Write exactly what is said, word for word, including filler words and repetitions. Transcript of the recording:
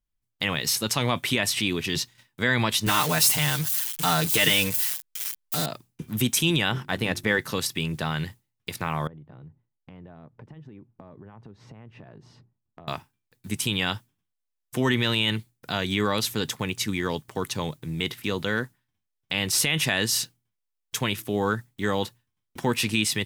anyways, let's talk about P S G, which is very much not West Ham. Uh, getting uh, Vitinha, I think that's very close to being done, if not already done. And uh, potentially uh, Renato Sanchez. Uh, Vitinha, forty million uh, euros for the twenty-two-year-old Porto midfielder. And Sanchez, twenty-four-year-old Portuguese midfielder.